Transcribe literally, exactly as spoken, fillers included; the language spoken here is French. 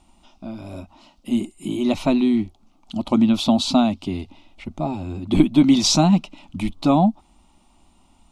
Euh, et, et il a fallu, entre mille neuf cent cinq et, je sais pas, euh, deux mille cinq, du temps